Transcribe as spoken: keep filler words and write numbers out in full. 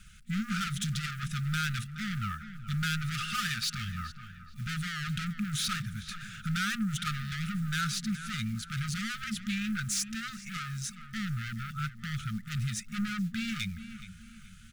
You have to deal with a man of honor, a man of the highest honor. Above all, don't lose sight of it. A man who's done a lot of nasty things, but has always been and still is honorable at bottom in his inner being.